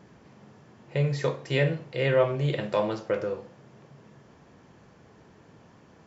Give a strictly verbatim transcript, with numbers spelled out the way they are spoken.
Heng Siok Tian A Ramli and Thomas Braddell